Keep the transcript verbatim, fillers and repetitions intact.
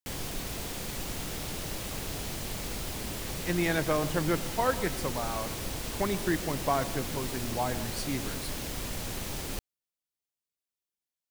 in the N F L in terms of targets allowed, twenty-three point five to opposing wide receivers.